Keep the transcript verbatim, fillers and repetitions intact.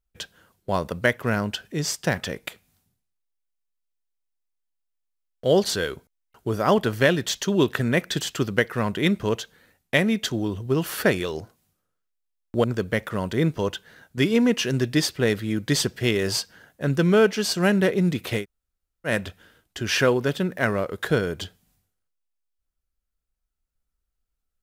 while the background is static. Also, without a valid tool connected to the background input, any tool will fail. When the background input, the image in the display view disappears and the merges render indicator red to show that an error occurred.